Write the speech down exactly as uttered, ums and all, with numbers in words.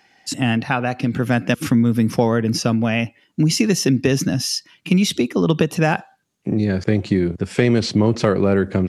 and how that can prevent them from moving forward in some way. And we see this in business. Can you speak a little bit to that? Yeah, thank you. The famous Mozart letter comes